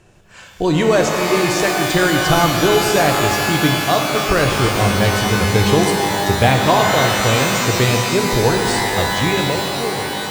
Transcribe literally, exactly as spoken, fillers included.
Well, U S D A Secretary Tom Vilsack is keeping up the pressure on Mexican officials to back off on plans to ban imports of G M O.